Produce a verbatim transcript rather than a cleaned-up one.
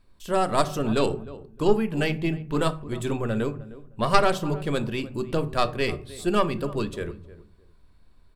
రాష్ట్రంలో Covid nineteen పునః విజృంభణను మహారాష్ట్ర ముఖ్యమంత్రి ఉద్ధవ్ ఠాక్రే సునామీతో పోల్చారు.